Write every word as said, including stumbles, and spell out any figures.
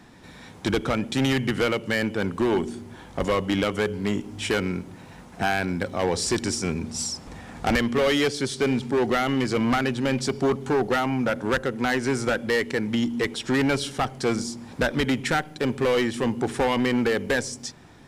to the continued development and growth of our beloved nation and our citizens. An employee assistance program is a management support program that recognizes that there can be extraneous factors that may detract employees from performing their best